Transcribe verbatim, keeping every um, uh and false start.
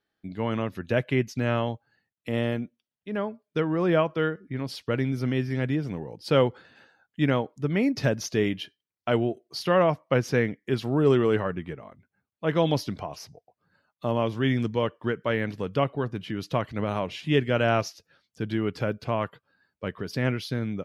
going on for decades now. And, you know, they're really out there, you know, spreading these amazing ideas in the world. So, you know, the main TED stage, I will start off by saying, is really, really hard to get on, like almost impossible. Um, I was reading the book Grit by Angela Duckworth, and she was talking about how she had got asked to do a TED Talk by Chris Anderson, the